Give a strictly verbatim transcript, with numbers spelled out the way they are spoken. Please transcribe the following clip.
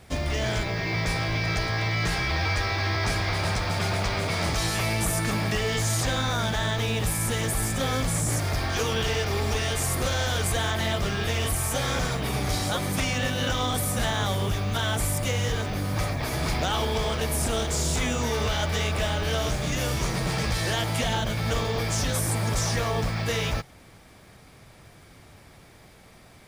Your little whispers, I never listen. I'm feeling lost now in my skin. I wanna touch you, I think I love you. I gotta know just what you're thinking.